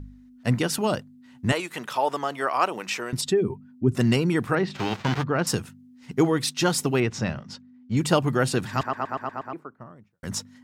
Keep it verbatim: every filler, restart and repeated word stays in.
And guess what? Now you can call them on your auto insurance too with the Name Your Price tool from Progressive. It works just the way it sounds. You tell Progressive how, how, how, how, how for car insurance,